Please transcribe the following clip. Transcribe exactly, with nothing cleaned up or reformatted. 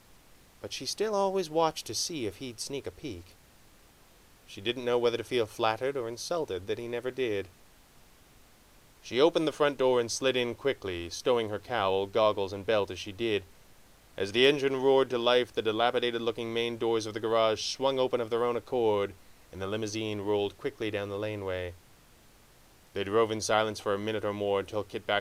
but she still always watched to see if he'd sneak a peek. She didn't know whether to feel flattered or insulted that he never did. She opened the front door and slid in quickly, stowing her cowl, goggles, and belt as she did. As the engine roared to life, the dilapidated-looking main doors of the garage swung open of their own accord, and the limousine rolled quickly down the laneway. They drove in silence for a minute or more until Kit backed